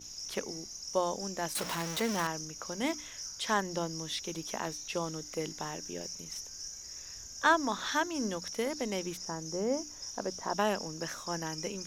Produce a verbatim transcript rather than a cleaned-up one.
که او با اون دست و پنجه نرم میکنه چندان مشکلی که از جان و دل بر بیاد نیست. اما همین نکته به نویسنده و به تبع اون به خواننده این